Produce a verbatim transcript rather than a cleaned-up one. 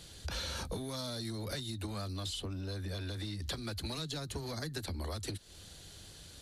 ويؤيد النص الذي الذي تمت مراجعته عدة مرات